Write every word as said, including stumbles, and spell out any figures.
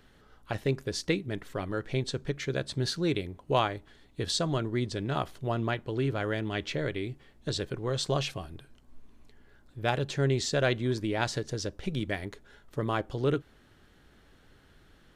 I think the statement from her paints a picture that's misleading. Why, if someone reads enough, one might believe I ran my charity as if it were a slush fund. That attorney said I'd use the assets as a piggy bank for my political